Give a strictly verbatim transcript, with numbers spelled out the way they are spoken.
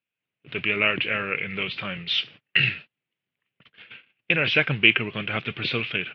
There'll be a large error in those times. In our second beaker, we're going to have the persulfate.